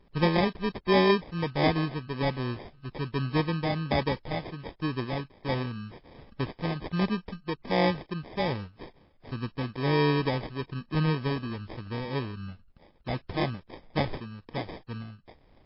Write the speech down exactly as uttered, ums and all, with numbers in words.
For the lightweight blades from the bodies of the rebels, which had been given them by their passage through the white flames, was transmitted to the paws themselves, so that they glowed as with an inner radiance of their own, like comets flashing across the night.